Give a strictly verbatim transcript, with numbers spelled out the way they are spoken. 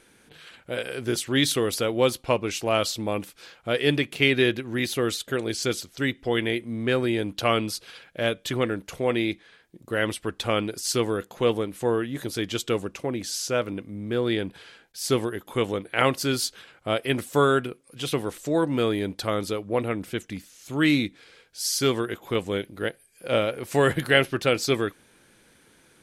Uh, this resource that was published last month uh, indicated resource currently sits at three point eight million tons at two hundred twenty grams per ton silver equivalent for, you can say, just over twenty-seven million silver equivalent ounces. Uh, inferred just over four million tons at one hundred fifty-three silver equivalent gra- uh, for grams per ton silver